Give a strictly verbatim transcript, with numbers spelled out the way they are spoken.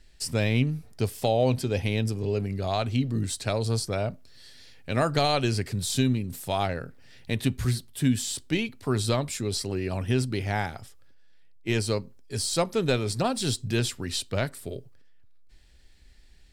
thing to fall into the hands of the living God. Hebrews tells us that. And our God is a consuming fire. And to pre- to speak presumptuously on his behalf is a is something that is not just disrespectful.